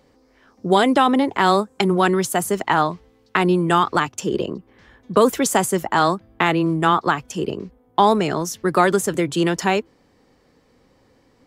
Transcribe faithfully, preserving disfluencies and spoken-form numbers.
One dominant L and one recessive L, adding not lactating. Both recessive L, adding not lactating. All males, regardless of their genotype,